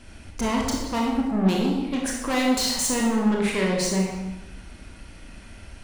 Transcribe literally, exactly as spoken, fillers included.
"Dare to play with me?" exclaimed Sir Norman furiously.